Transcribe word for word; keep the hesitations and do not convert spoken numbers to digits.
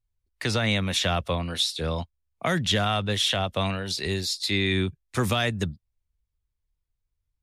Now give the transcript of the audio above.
because I am a shop owner still. Our job as shop owners is to provide the